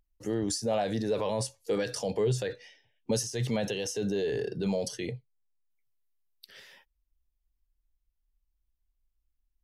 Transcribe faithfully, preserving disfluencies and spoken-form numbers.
peu aussi dans la vie, les apparences peuvent être trompeuses. Fait que moi, c'est ça qui m'intéressait de, de montrer.